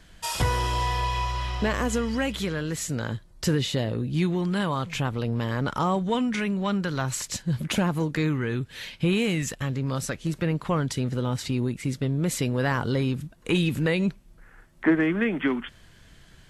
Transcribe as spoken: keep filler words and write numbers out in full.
Now, as a regular listener to the show, you will know our travelling man, our wandering wanderlust travel guru. He is Andy Mossack. He's been in quarantine for the last few weeks. He's been missing without leave. Evening. Good evening, George.